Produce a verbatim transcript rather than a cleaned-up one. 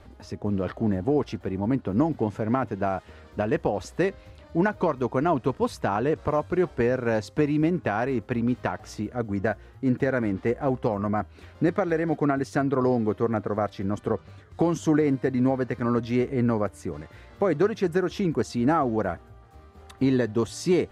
secondo alcune voci per il momento non confermate da, dalle poste, un accordo con Autopostale proprio per sperimentare i primi taxi a guida interamente autonoma. Ne parleremo con Alessandro Longo, torna a trovarci il nostro consulente di nuove tecnologie e innovazione. Poi dodici e zero cinque si inaugura il dossier